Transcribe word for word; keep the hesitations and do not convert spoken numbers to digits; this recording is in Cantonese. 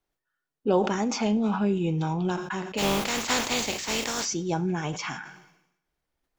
老闆請我去元朗立柏嘅間餐廳食西多士飲奶茶